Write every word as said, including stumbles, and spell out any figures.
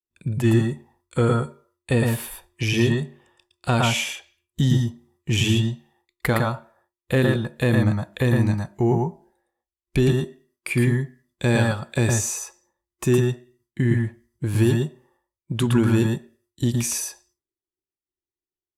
D, E, F, G, H, I, J, K, L, M, N, O, P, Q, R, S, T, U, V, W, X.